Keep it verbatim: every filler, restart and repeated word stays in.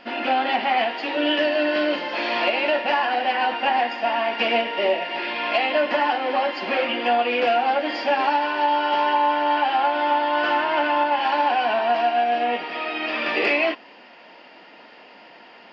We're gonna have to lose. Ain't about how fast I get there. Ain't about what's waiting on the other side.